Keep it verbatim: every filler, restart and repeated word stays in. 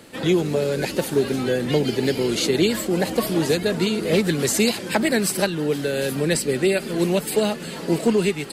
اليوم نحتفلوا بالمولد النبوي الشريف ونحتفلوا زاده بعيد المسيح. حبينا نستغلوا المناسبه هذه ونوظفوها ونقولوا هذه